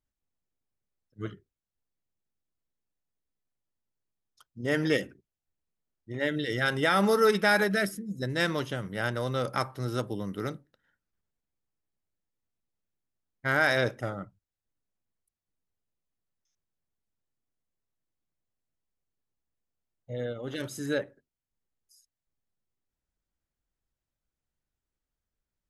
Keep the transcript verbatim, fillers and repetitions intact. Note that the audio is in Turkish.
Bu- Nemli. Nemli. Yani yağmuru idare edersiniz de nem hocam. Yani onu aklınıza bulundurun. Ha, evet, tamam. Ee, hocam size